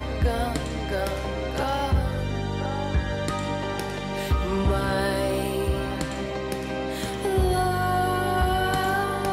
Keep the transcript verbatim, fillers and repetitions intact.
Gone, gone, gone. My love.